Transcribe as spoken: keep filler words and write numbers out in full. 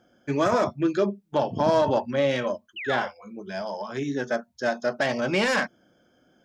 ถึงว่าแบบมึงก็บอกพ่อบอกแม่บอกทุกอย่างไว้หมดแล้วว่าเฮ้ยจะจะจะจะแต่งแล้วเนี่ย